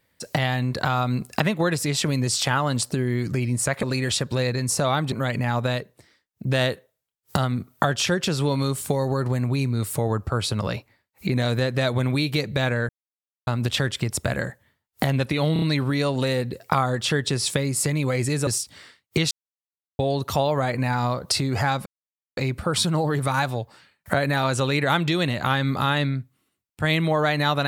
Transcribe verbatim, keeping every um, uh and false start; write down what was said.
And um, I think we're just issuing this challenge through Leading Second Leadership Led. And so I'm right now that that um, our churches will move forward when we move forward personally. You know, that that when we get better, um, the church gets better. And that the only real lid our churches face anyways is this issue, bold call right now to have a personal revival right now as a leader. I'm doing it. I'm I'm praying more right now than